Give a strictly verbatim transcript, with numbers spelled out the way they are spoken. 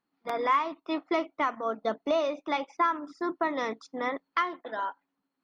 The light reflects about the place like some supernatural aura.